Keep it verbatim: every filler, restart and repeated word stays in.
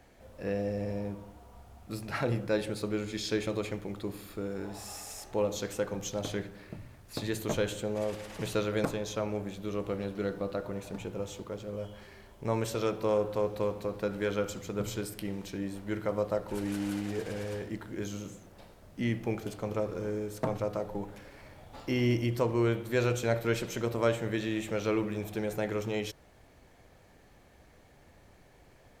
Zdali, daliśmy sobie rzucić sześćdziesiąt osiem punktów z pola trzech sekund przy naszych trzydziestu sześciu. No, myślę, że więcej nie trzeba mówić, dużo pewnie zbiórek w ataku, nie chcę mi się teraz szukać, ale no, myślę, że to, to, to, to te dwie rzeczy przede wszystkim, czyli zbiórka w ataku i, i, i punkty z, kontra, z kontrataku. I, I to były dwie rzeczy, na które się przygotowaliśmy, wiedzieliśmy, że Lublin w tym jest najgroźniejszy.